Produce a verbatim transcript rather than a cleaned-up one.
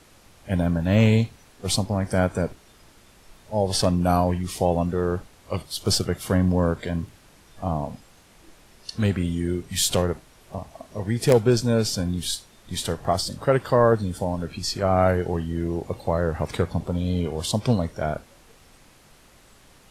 an M and A or something like that, that all of a sudden now you fall under a specific framework, and um, maybe you, you start a, a retail business and you you start processing credit cards and you fall under P C I, or you acquire a healthcare company or something like that.